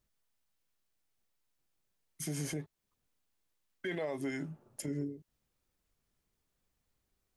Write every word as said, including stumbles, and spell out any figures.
Sí, sí, sí. Sí, no, sí, sí, sí.